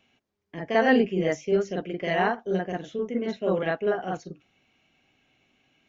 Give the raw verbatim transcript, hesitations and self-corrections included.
A cada liquidació s'aplicarà la que resulti més favorable al subscriptor.